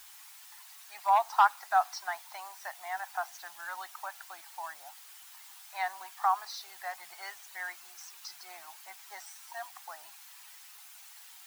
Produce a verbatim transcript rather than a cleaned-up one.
You've all talked about tonight things that manifested really quickly for you. And we promise you that it is very easy to do. It is simply